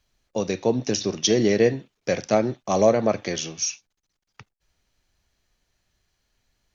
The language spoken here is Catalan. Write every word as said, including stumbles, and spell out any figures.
o de comtes d'Urgell eren, per tant, alhora marquesos.